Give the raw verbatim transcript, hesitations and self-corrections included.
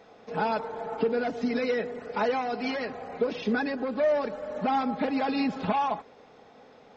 که به وسیله ایادی دشمن بزرگ و امپریالیست ها